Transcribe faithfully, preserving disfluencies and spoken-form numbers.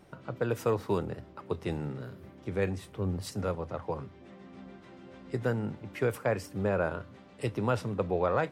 απελευθερωθούν από την κυβέρνηση των συνταγματαρχών. Ήταν η πιο ευχάριστη μέρα. Ετοιμάσαμε τα μπογαλάκια